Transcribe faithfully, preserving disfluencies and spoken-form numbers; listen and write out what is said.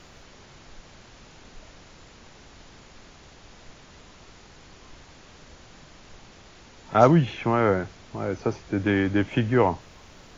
Ah oui, ouais, ouais, ouais ça c'était des, des figures.